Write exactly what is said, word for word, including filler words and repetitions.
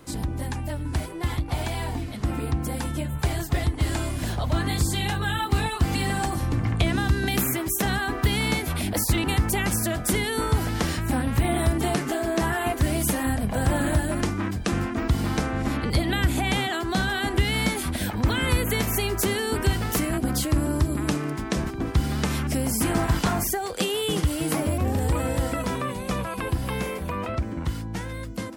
Trapped in the midnight air, and every day it feels brand new. I wanna share my world with you. Am I missing something? A string attached or two. Find it under the library sign above. And in my head I'm wondering, why does it seem too good to be true? 'Cause you are all so easy to love.